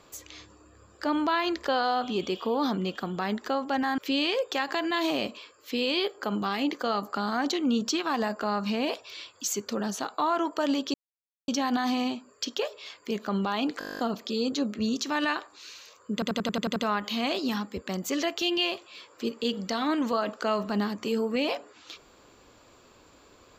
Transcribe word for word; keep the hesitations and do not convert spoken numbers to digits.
Combined curve, ये देखो हमने कंबाइंड कर्व बनाना, फिर क्या करना है, फिर कंबाइंड कर्व का जो नीचे वाला कर्व है इसे थोड़ा सा और ऊपर लेके जाना है, ठीक है। फिर कंबाइंड कर्व के जो बीच वाला डॉट है यहाँ पे पेंसिल रखेंगे, फिर एक डाउनवर्ड कर्व बनाते हुए